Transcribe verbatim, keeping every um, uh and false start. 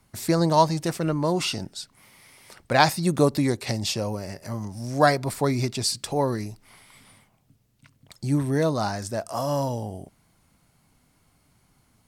feeling all these different emotions. But after you go through your Kensho and, and right before you hit your Satori, you realize that, oh,